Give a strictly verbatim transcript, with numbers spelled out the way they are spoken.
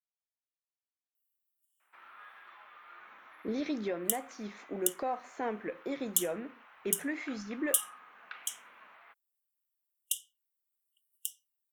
L'iridium natif ou le corps simple iridium est plus fusible.